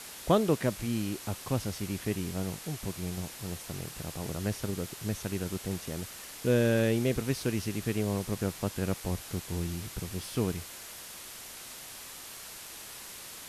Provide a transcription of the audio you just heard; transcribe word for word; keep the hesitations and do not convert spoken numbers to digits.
Quando capii a cosa si riferivano, un pochino, onestamente, la paura mi è salita, m'è salita tutta insieme. Eh, I miei professori si riferivano proprio al fatto del rapporto con i professori.